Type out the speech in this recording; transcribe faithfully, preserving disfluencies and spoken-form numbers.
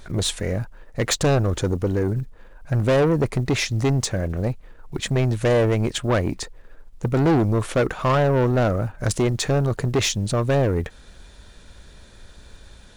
atmosphere external to the balloon and vary the conditions internally, which means varying its weight, the balloon will float higher or lower as the internal conditions are varied.